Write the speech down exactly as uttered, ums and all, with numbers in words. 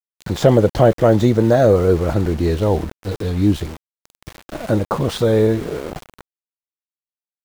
And some of the pipelines even now are over one hundred years old that they're using. And of course they, uh,